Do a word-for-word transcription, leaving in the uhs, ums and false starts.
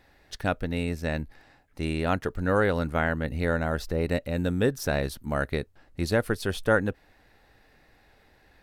companies and the entrepreneurial environment here in our state and the mid-size market. These efforts are starting to